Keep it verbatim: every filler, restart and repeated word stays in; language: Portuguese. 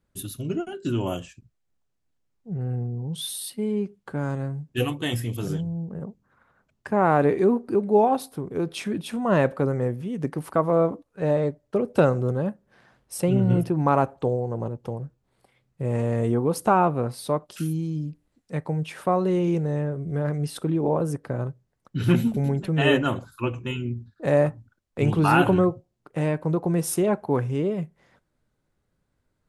Isso são grandes, eu acho. Hum, não sei, cara. Eu não penso em fazer. Hum, eu- Cara, eu, eu gosto. Eu tive, tive uma época da minha vida que eu ficava é, trotando, né? Sem Uhum. muito maratona, maratona. É, e eu gostava, só que é como te falei, né? Minha, minha escoliose, cara. Eu fico com muito É, medo. não, você falou que tem É, inclusive como lombar. eu, é, quando eu comecei a correr,